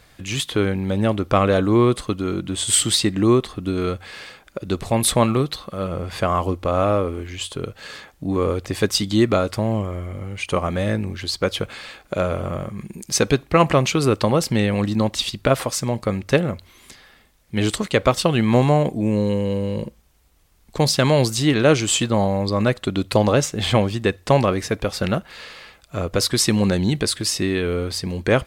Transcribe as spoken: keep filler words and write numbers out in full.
Juste une manière de parler à l'autre, de, de se soucier de l'autre, de, de prendre soin de l'autre, euh, faire un repas, euh, juste euh, où euh, t'es fatigué, bah attends, euh, je te ramène, ou je sais pas, tu vois. Euh, ça peut être plein plein de choses, la tendresse, mais on l'identifie pas forcément comme telle. Mais je trouve qu'à partir du moment où on... consciemment on se dit, là je suis dans un acte de tendresse, et j'ai envie d'être tendre avec cette personne-là, Euh, parce que c'est mon ami, parce que c'est, euh, c'est mon père,